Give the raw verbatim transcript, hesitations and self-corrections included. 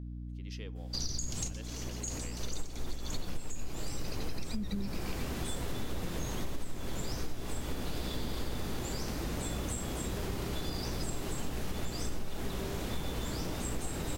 Perché dicevo, adesso siamo preso. Mm-hmm.